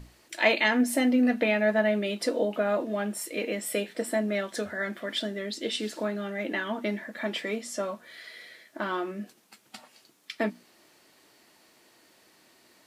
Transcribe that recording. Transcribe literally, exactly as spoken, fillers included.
I am sending the banner that I made to Olga once it is safe to send mail to her. Unfortunately, there's issues going on right now in her country, so um, I'm